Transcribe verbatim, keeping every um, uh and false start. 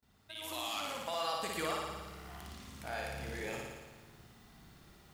You are. Oh, I'll pick you up. Alright, here we go.